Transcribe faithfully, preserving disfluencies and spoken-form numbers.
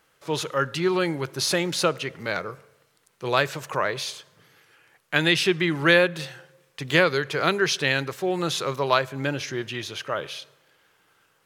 are dealing with the same subject matter, the life of Christ, and they should be read together to understand the fullness of the life and ministry of Jesus Christ.